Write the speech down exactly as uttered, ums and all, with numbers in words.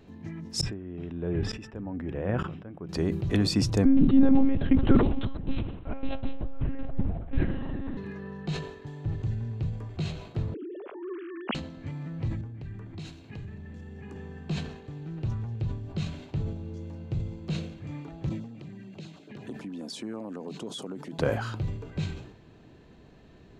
C'est le système angulaire d'un côté et le système dynamométrique de l'autre. Et puis bien sûr le retour sur le cutter.